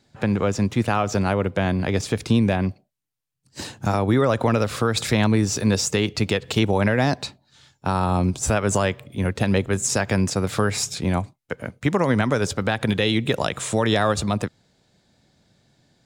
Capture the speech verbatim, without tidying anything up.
happened was in two thousand. I would have been, I guess, fifteen then. Uh, we were like one of the first families in the state to get cable internet. Um, so that was like, you know, ten megabits a second. So the first, you know, people don't remember this, but back in the day, you'd get like forty hours a month of